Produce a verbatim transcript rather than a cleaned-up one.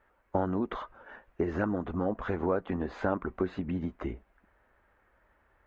En outre, les amendements prévoient une simple possibilité.